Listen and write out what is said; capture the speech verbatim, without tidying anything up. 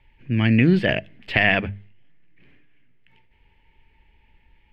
My News tab.